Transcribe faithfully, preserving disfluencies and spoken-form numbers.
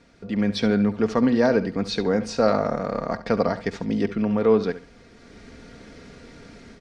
dimensione del nucleo familiare, di conseguenza accadrà che famiglie più numerose